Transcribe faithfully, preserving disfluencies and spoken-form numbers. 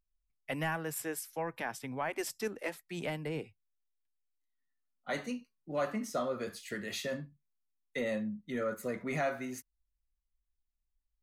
analysis, forecasting? Why it is still F P and A? I think, well, I think some of it's tradition. And, you know, it's like we have these